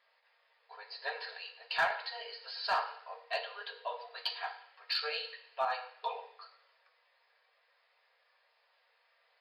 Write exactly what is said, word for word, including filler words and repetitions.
Coincidentally, the character is the son of Edward of Wickham, portrayed by Bullock.